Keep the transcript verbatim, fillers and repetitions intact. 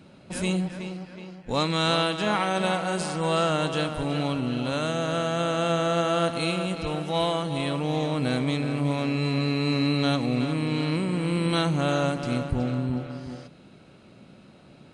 وما جعل أزواجكم اللائي تظاهرون منهن أمهاتكم